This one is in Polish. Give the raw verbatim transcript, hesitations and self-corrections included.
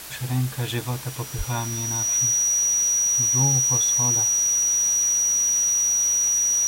Już ręka żywota popychała mnie naprzód, w dół po schodach.